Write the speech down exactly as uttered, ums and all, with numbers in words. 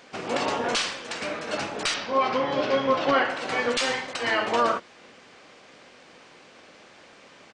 Boy, move, move quick. Get the weight down, work.